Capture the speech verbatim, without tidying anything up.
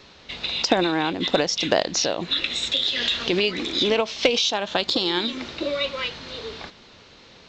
turn around and put us to bed. So give you a little face shot if I can.